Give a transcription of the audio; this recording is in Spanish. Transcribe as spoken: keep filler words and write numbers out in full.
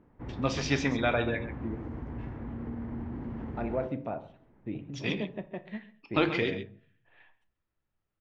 No sé si es similar allá en Activa. Algo así pasa, sí. Sí. Sí, Ok. sí.